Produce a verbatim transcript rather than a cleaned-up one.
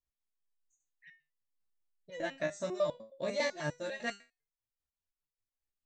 でなんかその親がどれだけ